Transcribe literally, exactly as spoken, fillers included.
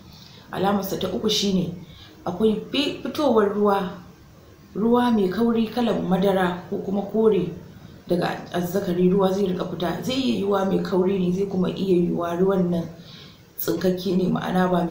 Alamarsa ta uku shine akwai fitowar ruwa ruwa mai kauri kalan madara ko kuma kore daga azzakari. Ruwa zai rika fita, zai iya yiwuwa mai kauri ne, zai kuma iya yiwuwa ruwan nan tsinkakke ne, ma'ana ba